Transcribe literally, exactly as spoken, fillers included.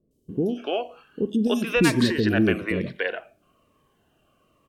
πω ότι δεν, ότι δεν αξίζει να επενδύω εκεί πέρα.